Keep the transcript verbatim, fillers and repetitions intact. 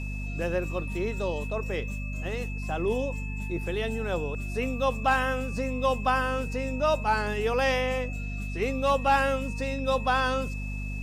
Desde el Cortijito, Torpe, ¿eh? Salud y feliz año nuevo. Single band, single band, single band, y olé. Single band, single band.